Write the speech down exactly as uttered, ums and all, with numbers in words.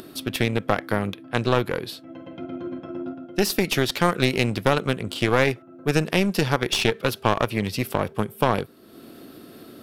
between the background and logos. This feature is currently in development and Q A, with an aim to have it ship as part of Unity five point five.